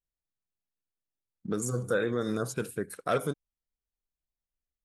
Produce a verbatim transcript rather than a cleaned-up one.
بالظبط، تقريبا نفس الفكرة، عارف.